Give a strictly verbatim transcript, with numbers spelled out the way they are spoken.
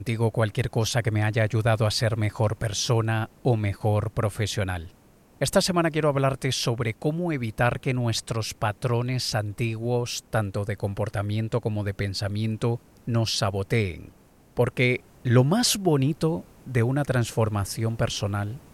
contigo cualquier cosa que me haya ayudado a ser mejor persona o mejor profesional. Esta semana quiero hablarte sobre cómo evitar que nuestros patrones antiguos, tanto de comportamiento como de pensamiento, nos saboteen. Porque lo más bonito de una transformación personal